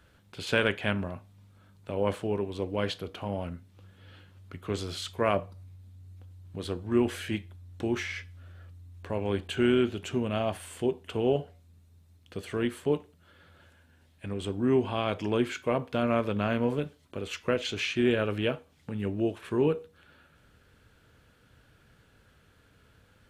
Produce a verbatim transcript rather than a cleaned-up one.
to set a camera, though I thought it was a waste of time because the scrub was a real thick bush, probably two to two and a half foot tall to three foot, and it was a real hard leaf scrub. Don't know the name of it, but it scratched the shit out of you when you walk through it.